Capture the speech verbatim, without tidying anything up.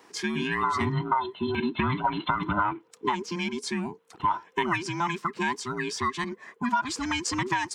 two years in nineteen eighty-two, and raising money for cancer research, and we've obviously made some advances.